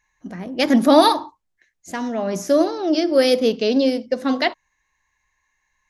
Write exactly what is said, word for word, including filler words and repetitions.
Không phải, ghé thành phố. Xong rồi xuống dưới quê thì kiểu như cái phong cách